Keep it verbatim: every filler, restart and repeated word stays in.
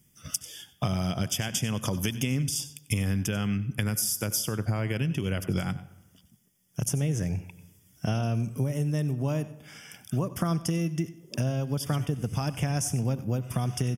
uh, a chat channel called Vid Games, and um, and that's that's sort of how I got into it after that. That's amazing. Um, and then what what prompted uh, what prompted the podcast, and what what prompted